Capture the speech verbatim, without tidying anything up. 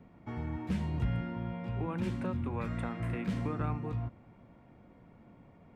Wanita tua cantik berambut